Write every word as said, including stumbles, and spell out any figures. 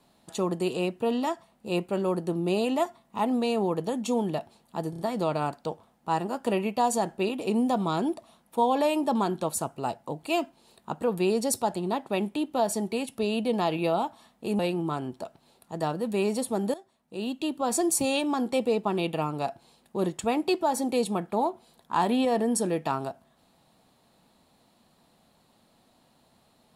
மார்ச்சோடது ஏப்ரலில், ஏப்ரலோடது மேல அண்ட் மேவோடது ஜூனில். அதுதான் இதோட அர்த்தம். பாருங்க, creditors R paid in the month following the month of supply. Okay. அப்புறம் வேஜஸ் பார்த்தீங்கன்னா டுவெண்ட்டி பர்சன்டேஜ் பெய்டு இன் அரியர் இன் மந்த். அதாவது வேஜஸ் வந்து எயிட்டி பர்சன்ட் சேம் மந்தே பே பண்ணிடுறாங்க, ஒரு டுவெண்ட்டி பர்சன்டேஜ் மட்டும் அரியர்ன்னு சொல்லிட்டாங்க.